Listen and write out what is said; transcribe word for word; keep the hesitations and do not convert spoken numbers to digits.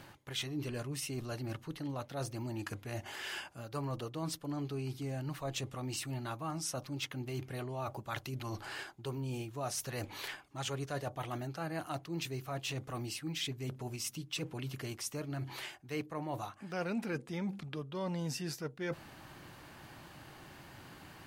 Președintele Rusiei, Vladimir Putin, l-a tras de mânică pe uh, domnul Dodon, spunându-i nu face promisiuni în avans atunci când vei prelua cu partidul domniei voastre majoritatea parlamentară, atunci vei face promisiuni și vei povesti ce politică externă vei promova. Dar între timp Dodon insistă pe